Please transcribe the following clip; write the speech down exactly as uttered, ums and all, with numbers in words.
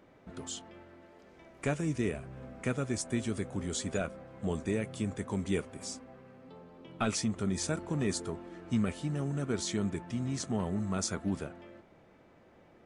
Cada idea, cada destello de curiosidad, moldea quien te conviertes. Al sintonizar con esto, imagina una versión de ti mismo aún más aguda,